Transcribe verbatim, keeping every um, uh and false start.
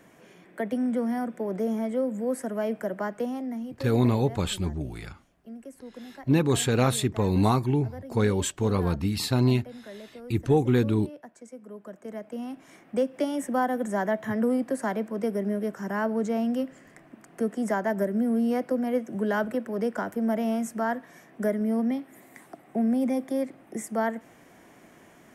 Cutting जो है और पौधे हैं जो वो सर्वाइव कर पाते हैं, नहीं te ona opasno buja. Nebo se rasipa u maglu koja usporava disanje i pogledu अच्छे से ग्रो करते रहते हैं. देखते हैं इस बार अगर ज़्यादा ठंड हुई तो सारे पौधे गर्मियों के ख़राब हो जाएंगे, क्योंकि ज़्यादा गर्मी हुई है तो मेरे गुलाब के पौधे काफ़ी मरे हैं इस बार गर्मियों में. उम्मीद है कि इस बार